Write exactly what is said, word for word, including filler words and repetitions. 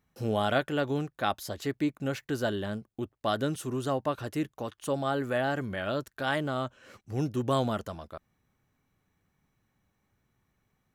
हुंवाराक लागून कापसाचें पीक नश्ट जाल्ल्यान उत्पादन सुरू जावपाखातीर कच्चो माल वेळार मेळत काय ना म्हूण दुबाव मारता म्हाका.